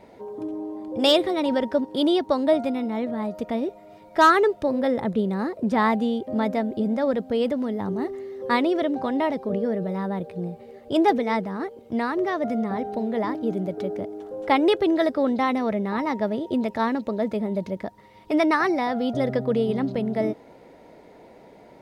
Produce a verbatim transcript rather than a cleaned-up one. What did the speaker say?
நேயர்கள் அனைவருக்கும் இனிய பொங்கல் தின நல்வாழ்த்துக்கள். காணும் பொங்கல் அப்படின்னா ஜாதி மதம் எந்த ஒரு பேதமும் இல்லாமல் அனைவரும் கொண்டாடக்கூடிய ஒரு விழாவாக இருக்குங்க. இந்த விழா தான் நான்காவது நாள் பொங்கலாக இருந்துகிட்ருக்கு. கன்னி பெண்களுக்கு உண்டான ஒரு நாளாகவே இந்த காணும் பொங்கல் திகழ்ந்துட்டுருக்கு. இந்த நாளில் வீட்டில் இருக்கக்கூடிய இளம் பெண்கள்